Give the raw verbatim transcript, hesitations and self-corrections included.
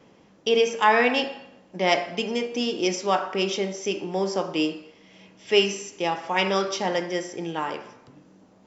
it is ironic that dignity is what patients seek most of they face their final challenges in life